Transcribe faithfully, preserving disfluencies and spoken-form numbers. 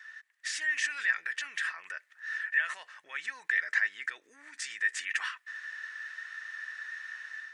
先吃了两个正常的，然后我又给了他一个乌鸡的鸡爪。